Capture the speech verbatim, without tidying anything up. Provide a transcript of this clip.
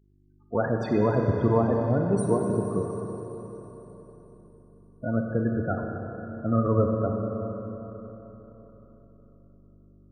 واحد في واحد دكتور، واحد مهندس، وواحد دكتور. أنا الثالث بتاعهم، أنا الرابع بتاعهم.